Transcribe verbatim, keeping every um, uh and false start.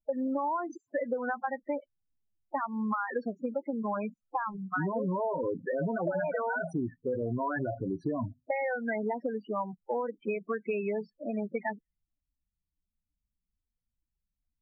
no es de una parte tan mal, o sea, siento que no es tan mal. No, no, es una buena catarsis, pero no es la solución. Pero no es la solución, ¿por qué? Porque ellos, en este caso,